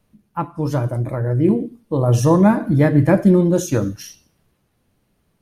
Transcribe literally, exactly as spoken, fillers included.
Ha posat en regadiu la zona i ha evitat inundacions.